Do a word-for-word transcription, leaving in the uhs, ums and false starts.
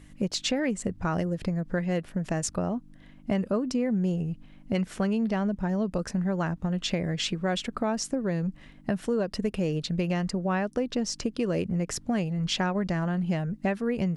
"It's Cherry," said Polly, lifting up her head from Fesquel. And "Oh, dear me!" and flinging down the pile of books in her lap on a chair, she rushed across the room and flew up to the cage and began to wildly gesticulate and explain and shower down on him every